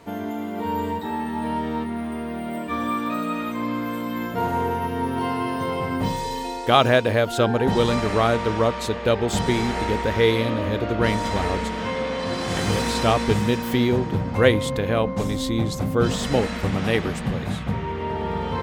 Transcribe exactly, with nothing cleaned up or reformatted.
God had to have somebody willing to ride the ruts at double speed to get the hay in ahead of the rain clouds. He'll stop in midfield and race to help when he sees the first smoke from a neighbor's place.